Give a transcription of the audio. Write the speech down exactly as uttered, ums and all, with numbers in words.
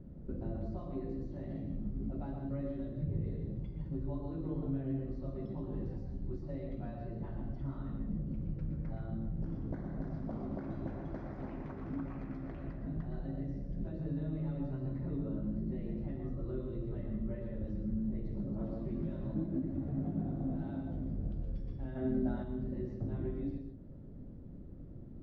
Uh, Soviet saying about the Brezhnev period was what liberal American Sovietologists were saying about it at the time. Um, uh, it's Professor Nomi Alexander Coburn today tends the lowly flame of Brezhnevism in the pages of the Wall Street Journal. Uh, and, and is now reduced